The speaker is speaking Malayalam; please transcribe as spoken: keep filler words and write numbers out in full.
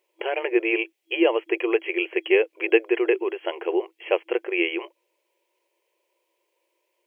സാധാരണഗതിയിൽ ഈ അവസ്ഥയ്ക്കുള്ള ചികിത്സയ്ക്ക് വിദഗ്ധരുടെ ഒരു സംഘവും ശസ്ത്രക്രിയയും